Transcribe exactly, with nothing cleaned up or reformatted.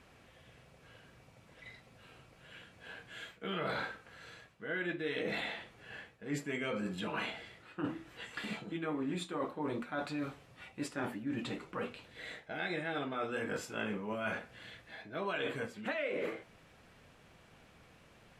Ugh, buried it dead. They stick up the joint. You know, when you start quoting Cocktail, it's time for you to take a break. I can handle my liquor, sonny boy. Nobody cuts me. Hey!